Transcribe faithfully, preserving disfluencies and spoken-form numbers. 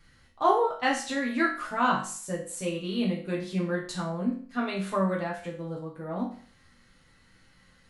Oh, Esther, you're cross, said Sadie in a good humored tone, coming forward after the little girl.